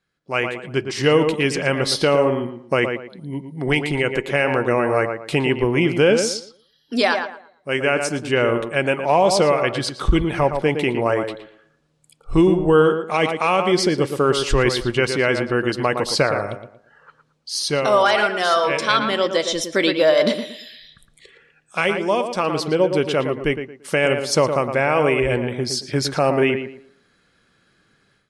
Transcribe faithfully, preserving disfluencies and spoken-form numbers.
Like, like the, the joke, joke is Emma Stone, like, like winking at the camera going like, can you believe this? Yeah. yeah. Like, that's, that's the joke. joke. And then also, I just couldn't help thinking, like, who were, like, obviously the first choice for Jesse Eisenberg is Michael Cera. So, oh, I don't know. And, Tom Middleditch is pretty good. I love Thomas Middleditch. I'm a big fan of Silicon Valley and his, his comedy.